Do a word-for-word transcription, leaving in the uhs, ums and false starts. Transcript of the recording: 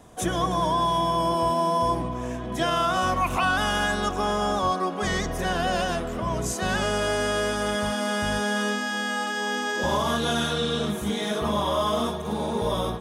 شوم جرح الغربتك حسين، طال الفراق